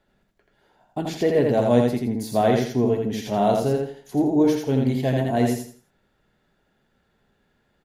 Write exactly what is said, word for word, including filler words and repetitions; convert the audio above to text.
Anstelle der heutigen zweispurigen Straße fuhr ursprünglich eine Eis